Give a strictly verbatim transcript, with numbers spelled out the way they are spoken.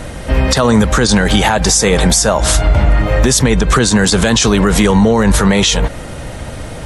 telling the prisoner he had to say it himself. This made the prisoners eventually reveal more information.